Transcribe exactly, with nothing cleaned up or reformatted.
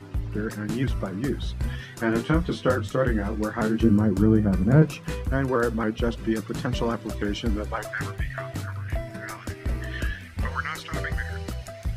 and use by use, and attempt to start sorting out where hydrogen might really have an edge and where it might just be a potential application that might never be out there in reality. But we're not stopping there.